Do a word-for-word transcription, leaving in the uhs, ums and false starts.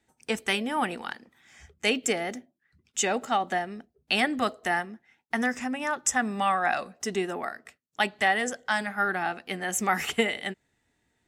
if they knew anyone. They did. Joe called them and booked them, and they're coming out tomorrow to do the work. Like, that is unheard of in this market. And